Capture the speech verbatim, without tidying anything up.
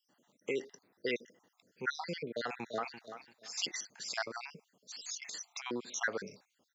eight eight nine one one six seven six two seven.